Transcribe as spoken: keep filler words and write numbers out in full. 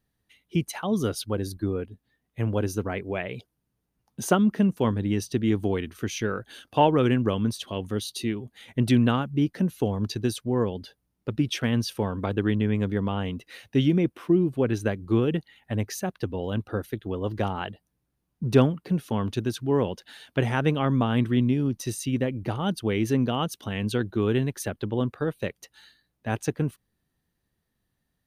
He tells us what is good and what is the right way. Some conformity is to be avoided for sure. Paul wrote in Romans twelve, verse two, "And do not be conformed to this world, but be transformed by the renewing of your mind, that you may prove what is that good and acceptable and perfect will of God." Don't conform to this world, but having our mind renewed to see that God's ways and God's plans are good and acceptable and perfect. That's a conformity